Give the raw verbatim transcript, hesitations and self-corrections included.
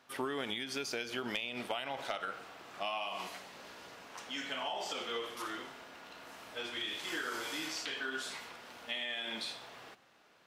through and use this as your main vinyl cutter. Um, you can also go through, as we did here, with these stickers and